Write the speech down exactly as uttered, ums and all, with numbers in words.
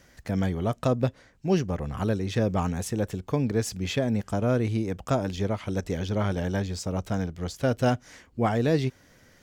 كما يلقب مجبر على الإجابة عن أسئلة الكونغرس بشأن قراره إبقاء الجراحة التي أجراها لعلاج سرطان البروستاتا وعلاج